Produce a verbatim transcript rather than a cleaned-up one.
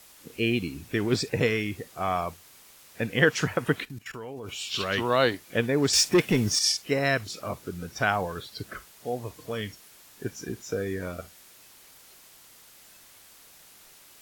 eighty, there was a uh, an air traffic controller strike, strike, and they were sticking scabs up in the towers to call the planes. It's it's a uh,